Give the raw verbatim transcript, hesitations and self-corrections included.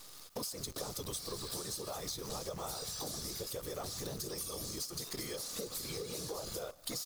O Sindicato dos Produtores Rurais de Lagamar comunica que haverá um grande leilão misto de cria, recria e engorda, que